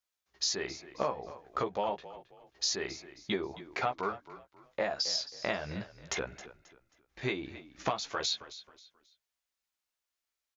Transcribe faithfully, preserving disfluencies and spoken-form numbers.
C O cobalt, C U copper, S N tin, P phosphorus.